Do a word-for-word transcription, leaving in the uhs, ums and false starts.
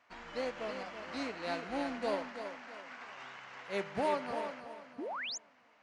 devono dirle al mondo è buono